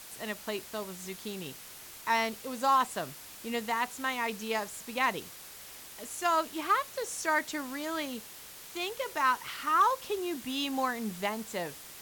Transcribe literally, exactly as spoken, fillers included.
and a plate filled with zucchini. And it was awesome. You know, that's my idea of spaghetti. So you have to start to really think about how can you be more inventive